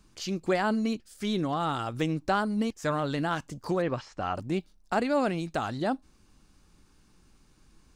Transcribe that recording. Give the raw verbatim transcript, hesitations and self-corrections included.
cinque anni fino a venti anni si erano allenati come bastardi, arrivavano in Italia